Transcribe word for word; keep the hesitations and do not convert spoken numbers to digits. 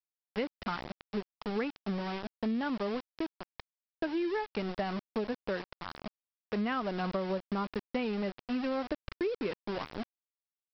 This time, with great annoyance, the number was different, so he reckoned them for the third time. But now the number was not the same as either of the previous ones.